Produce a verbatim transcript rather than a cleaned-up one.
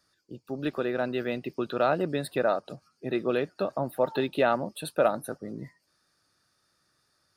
Il pubblico dei grandi eventi culturali è ben schierato, il Rigoletto ha un forte richiamo, c'è speranza quindi.